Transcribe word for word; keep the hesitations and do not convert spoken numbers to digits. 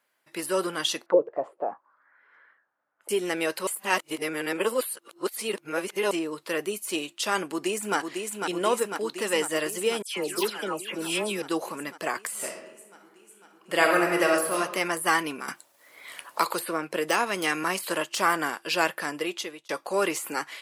epizodu našeg podcasta. Cilj nam je otvoriti Demionemrvus u tradiciji Chan budizma, budizma i nove puteve za razvijanje i duhovne prakse. Drago nam je da vas ova tema zanima. Ako su vam predavanja majstora Chana Žarka Andričevića korisna